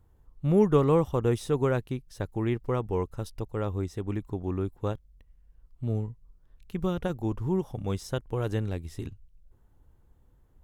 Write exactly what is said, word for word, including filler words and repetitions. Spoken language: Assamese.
মোৰ দলৰ সদস্যগৰাকীক চাকৰিৰ পৰা বৰ্খাস্ত কৰা হৈছে বুলি ক'বলৈ কোৱাত মোৰ কিবা এটা গধুৰ সমস্যাত পৰা যেন লাগিছিল।